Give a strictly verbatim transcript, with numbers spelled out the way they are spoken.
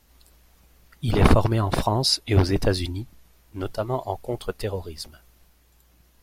Il est formé en France et aux États-Unis, notamment en contre-terrorisme.